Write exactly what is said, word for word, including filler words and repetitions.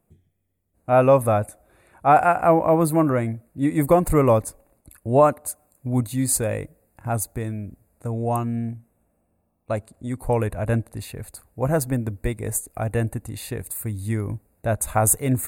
I love that. I, I, I was wondering, you, you've gone through a lot. What would you say has been the one, like you call it identity shift? What has been the biggest identity shift for you that has influenced